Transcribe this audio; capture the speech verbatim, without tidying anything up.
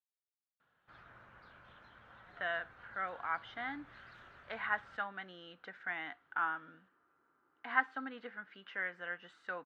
the Pro option, it has so many different um, it has so many different features that are just so